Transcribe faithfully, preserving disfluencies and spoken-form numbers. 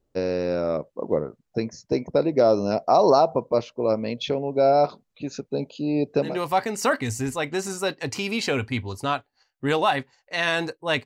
É, agora, tem que, tem que estar ligado, né? A Lapa, particularmente, é um lugar que você tem que ter... Into a fucking circus. It's like, this is a, a T V show to people. It's not real life. And, like,